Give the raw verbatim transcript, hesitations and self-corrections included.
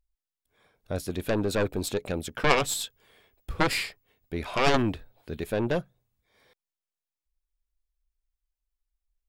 As the defender's open stick comes across, push behind the defender,